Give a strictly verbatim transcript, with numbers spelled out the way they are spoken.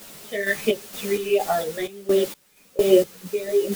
history, our language is very important.